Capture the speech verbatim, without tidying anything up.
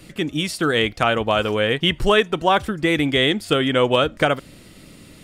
An Easter egg title, by the way. He played the Blox Fruit dating game, so you know what? Kind of